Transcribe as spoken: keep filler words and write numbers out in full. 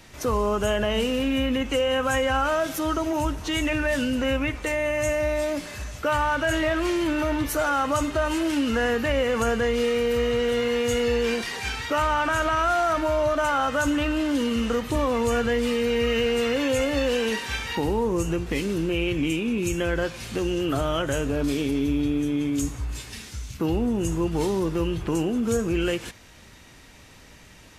சோதனை இனி தேவையா சுடுமூச்சினில் வெந்து விட்டே காதல் என்னும் சாபம் தந்த தேவதையே காணலாமோ ராகம் நின்று போவதையே போதும் பெண்ணே நீ நடத்தும் நாடகமே தூங்கும் போதும் தூங்கவில்லை